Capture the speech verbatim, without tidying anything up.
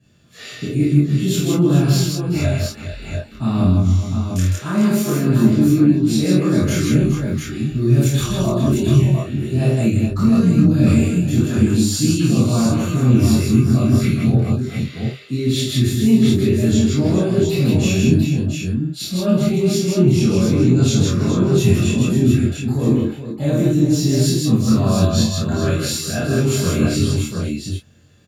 It, it, just one last task. Um, um, I have friends including Sam Crabtree who have taught me that a good way to conceive of our praising other people is to think of it as drawing attention, spontaneously enjoying the drawing attention to, quote, evidences of God's grace. That little phrase is